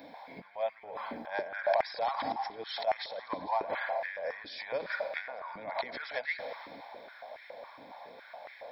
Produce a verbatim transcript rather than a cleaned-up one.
no ano é, passado, o resultado saiu agora, é, este ano, quem fez o Enem